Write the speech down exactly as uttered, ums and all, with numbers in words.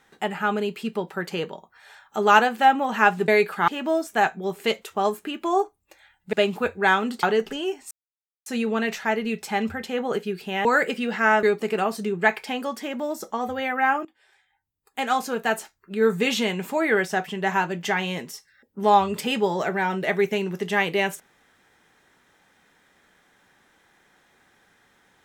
and how many people per table. A lot of them will have the very crowded tables that will fit twelve people, banquet round undoubtedly. So you want to try to do ten per table if you can. Or if you have a group that can also do rectangle tables all the way around. And also if that's your vision for your reception, to have a giant long table around everything with a giant dance.